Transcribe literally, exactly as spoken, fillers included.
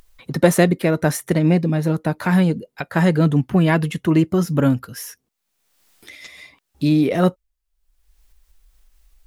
E tu percebe que ela tá se tremendo, mas ela tá carre- carregando um punhado de tulipas brancas. E ela